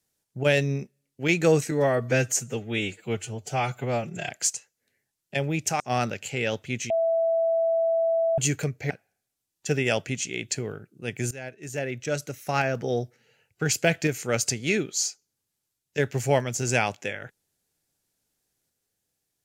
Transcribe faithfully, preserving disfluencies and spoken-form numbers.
when we go through our bets of the week, which we'll talk about next, and we talk on the K L P G A, would you compare to the L P G A Tour? Like, is that is that a justifiable perspective for us to use their performances out there?